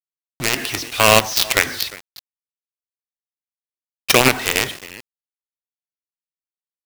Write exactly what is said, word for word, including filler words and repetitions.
make his path straight. John appeared,